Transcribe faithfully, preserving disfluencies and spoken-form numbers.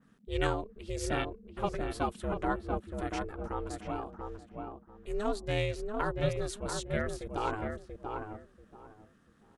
You know, he said, helping himself to a dark oak confection that promised well. In those days, our business was scarcely thought of.